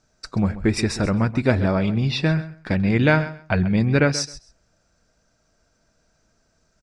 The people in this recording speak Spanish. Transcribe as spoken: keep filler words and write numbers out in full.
como especias aromáticas la vainilla, canela, almendras